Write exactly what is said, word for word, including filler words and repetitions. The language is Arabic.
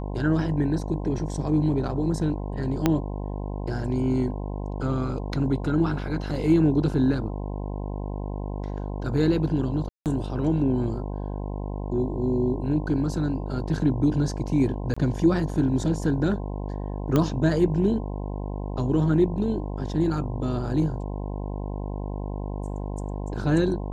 يعني انا واحد من الناس كنت بشوف صحابي هم بيلعبوها مثلا، يعني اه يعني آه كانوا بيتكلموا عن حاجات حقيقيه موجوده في اللعبه. طب هي لعبه مراهنات أصلاً وحرام و... و... و- وممكن مثلا آه، تخرب بيوت ناس كتير. ده كان في واحد في المسلسل ده راح بقى ابنه او رهن ابنه عشان يلعب آه، عليها، تخيل.